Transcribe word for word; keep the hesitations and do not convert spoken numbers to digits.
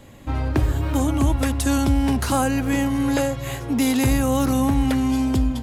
Bunu bütün kalbimle diliyorum.